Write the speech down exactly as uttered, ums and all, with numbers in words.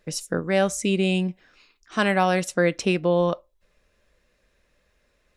for rail seating, one hundred dollars for a table.